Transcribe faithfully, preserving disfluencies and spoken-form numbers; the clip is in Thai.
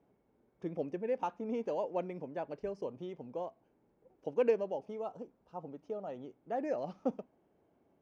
ถึงผมจะไม่ได้พักที่นี่แต่ว่าวันนึงผมอยากมาเที่ยวสวนพี่ผมก็ผมก็เดินมาบอกพี่ว่าเฮ้ยพาผมไปเที่ยวหน่อยอย่างงี้ได้ด้วยเหรอ